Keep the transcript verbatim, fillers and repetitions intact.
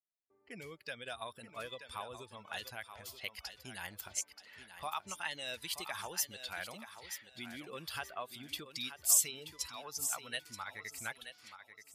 Genug, damit er auch in Genug, eure Pause vom Alltag perfekt hineinpasst. Vorab noch eine wichtige Hausmitteilung. Vinyl und hat auf YouTube die zehntausend Abonnentenmarke geknackt.